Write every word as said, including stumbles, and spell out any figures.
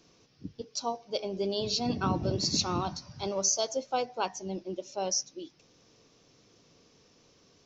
It topped the Indonesian Albums Chart and was certified platinum in the first week.